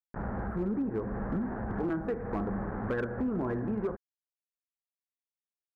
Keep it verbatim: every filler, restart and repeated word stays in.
fundido. ¿Mm? Pónganse, cuando vertimos el vidrio